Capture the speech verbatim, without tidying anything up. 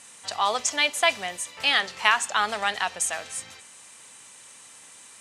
all of tonight's segments and past On the Run episodes.